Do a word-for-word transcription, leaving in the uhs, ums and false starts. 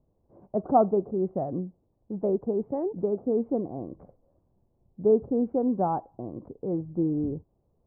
It's called Vacation. Vacation? Vacation Incorporated. Vacation dot inc is the